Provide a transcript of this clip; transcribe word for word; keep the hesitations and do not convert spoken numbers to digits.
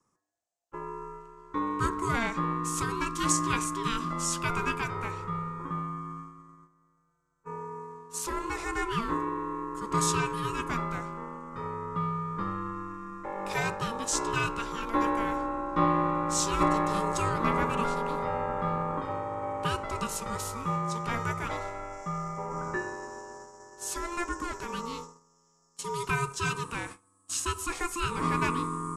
僕はそんな景色が好きで仕方なかった。そんな花火を今年は見れなかった。カーテンで仕切られた部屋の中、白き天井を眺める日々、ベッドで過ごす時間ばかり。そんな僕のために君が打ち上げた季節外れの花火。